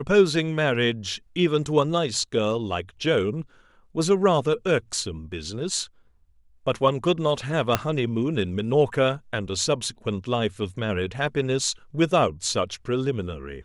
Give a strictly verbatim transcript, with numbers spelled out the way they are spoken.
Proposing marriage, even to a nice girl like Joan, was a rather irksome business, but one could not have a honeymoon in Minorca and a subsequent life of married happiness without such preliminary.